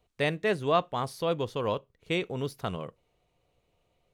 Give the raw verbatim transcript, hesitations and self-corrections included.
তেন্তে যোৱা পাঁচ ছয় বছৰত সেই অনুষ্ঠানৰ